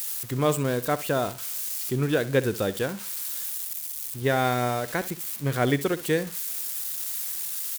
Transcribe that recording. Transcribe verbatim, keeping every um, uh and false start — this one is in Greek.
δοκιμάζουμε κάποια καινούρια γκατζετάκια για κάτι μεγαλύτερο και